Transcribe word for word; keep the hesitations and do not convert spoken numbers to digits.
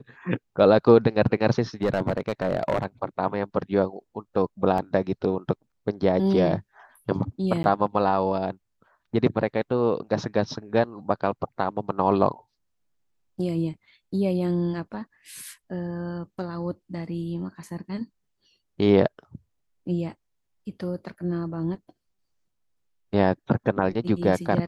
Kalau aku dengar-dengar sih sejarah mereka kayak orang pertama yang berjuang untuk Belanda gitu, untuk penjajah, Hmm, yang iya. pertama melawan. Jadi mereka itu nggak segan-segan bakal pertama menolong. Iya, iya. Iya yang apa eh, pelaut dari Makassar kan? Iya, Iya, itu terkenal banget ya terkenalnya di juga karena